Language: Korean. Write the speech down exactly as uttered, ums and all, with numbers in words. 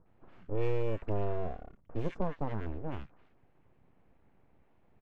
이, 그, 구십팔 자라는 게,